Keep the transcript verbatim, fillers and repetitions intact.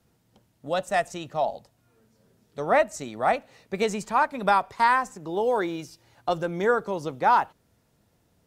What's that sea called? The Red Sea, right? Because he's talking about past glories of the miracles of God.